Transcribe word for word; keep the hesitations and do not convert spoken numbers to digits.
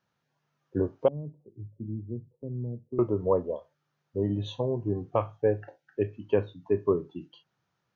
Le peintre utilise extrêmement peu de moyens, mais ils sont d'une parfaite efficacité poétique.